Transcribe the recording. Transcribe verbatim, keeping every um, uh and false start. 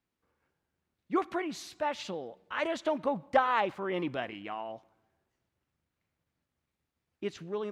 You're pretty special. I just don't go die for anybody, y'all. It's really